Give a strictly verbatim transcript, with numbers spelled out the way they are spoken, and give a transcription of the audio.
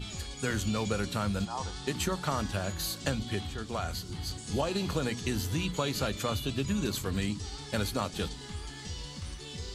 There's no better time than now to pitch your contacts and pitch your glasses. Whiting Clinic is the place I trusted to do this for me, and it's not just